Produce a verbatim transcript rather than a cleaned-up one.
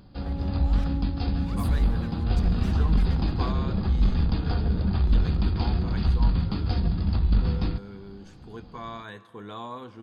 Pareil, les gens ne vont pas dire directement, par exemple, euh, je pourrais pas être là, je